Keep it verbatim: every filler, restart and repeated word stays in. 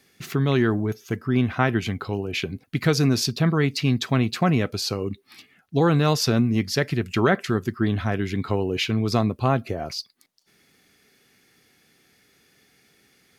familiar with the Green Hydrogen Coalition, because in the September eighteenth, twenty twenty episode, Laura Nelson, the executive director of the Green Hydrogen Coalition, was on the podcast.